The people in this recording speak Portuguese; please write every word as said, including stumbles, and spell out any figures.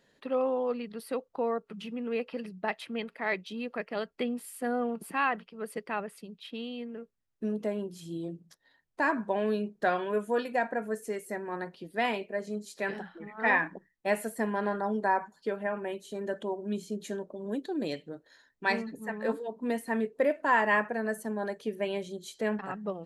controle do seu corpo, diminuir aquele batimento cardíaco, aquela tensão, sabe, que você estava sentindo. Entendi. Tá bom, então. Eu vou ligar para você semana que vem para a gente tentar Aham. marcar. Essa semana não dá, porque eu realmente ainda estou me sentindo com muito medo. Mas essa- eu Uhum. vou começar a me preparar para na semana que vem a gente tentar. Tá bom.